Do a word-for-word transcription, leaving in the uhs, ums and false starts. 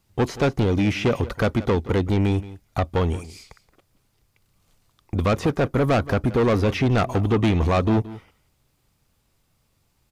podstatne líšia od kapitol pred nimi a po nich. dvadsiata prvá kapitola začína obdobím hladu,